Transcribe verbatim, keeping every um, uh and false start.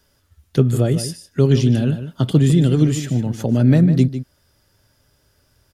Top Vice, l'original, introduisit une révolution dans le format même des